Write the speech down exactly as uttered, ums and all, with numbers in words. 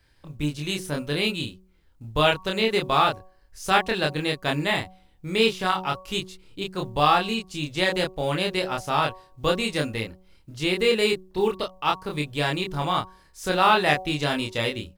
बिजली संदरें गी बरतने दे बाद सट्ट लग्गने कन्नै म्हेशां अक्खी च इक बाह्‌रली चीजै दे पौने दे असार बधी जंदे न, जेह्‌दे लेई तुर्त अक्ख विज्ञानी थमां सलाह् लैती जानी चाहिदी।